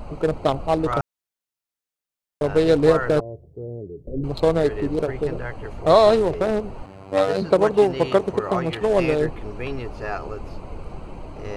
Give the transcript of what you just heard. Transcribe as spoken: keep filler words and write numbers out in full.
그렇다 빨리 طبيعي اللي هي بتاعت المصانع الكبيرة كده. اه ايوه فاهم. انت برضو فكرت تفتح مشروع ولا ايه؟